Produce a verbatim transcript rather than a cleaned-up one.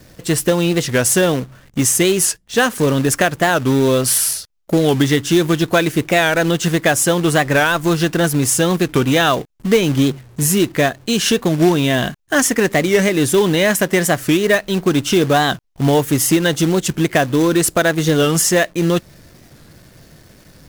estão em investigação e seis já foram descartados. Com o objetivo de qualificar a notificação dos agravos de transmissão vetorial, dengue, zika e chikungunya, a Secretaria realizou nesta terça-feira, em Curitiba, uma oficina de multiplicadores para vigilância e notificação